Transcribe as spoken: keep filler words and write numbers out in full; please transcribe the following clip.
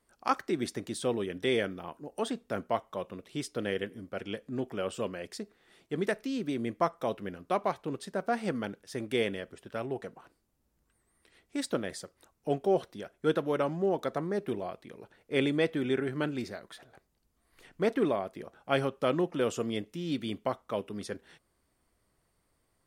Aktiivistenkin solujen D N A on osittain pakkautunut histoneiden ympärille nukleosomeiksi, ja mitä tiiviimmin pakkautuminen on tapahtunut, sitä vähemmän sen geenejä pystytään lukemaan. Histoneissa on kohtia, joita voidaan muokata metylaatiolla, eli metyyliryhmän lisäyksellä. Metylaatio aiheuttaa nukleosomien tiiviin pakkautumisen,